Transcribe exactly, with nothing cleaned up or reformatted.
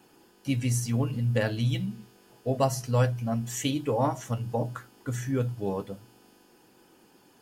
Division in Berlin, Oberstleutnant Fedor von Bock, geführt wurde.